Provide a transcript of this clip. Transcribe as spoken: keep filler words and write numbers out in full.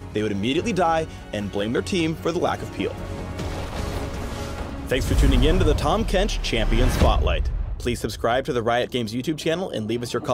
they would immediately die and blame their team for the lack of peel. Thanks for tuning in to the Tahm Kench Champion Spotlight. Please subscribe to the Riot Games YouTube channel and leave us your comments.